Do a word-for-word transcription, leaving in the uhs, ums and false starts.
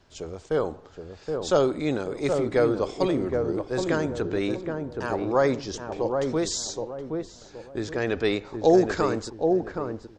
of a film. So, you know, if you go the Hollywood route, there's going to be outrageous plot twists, there's going to be all kinds, all kinds of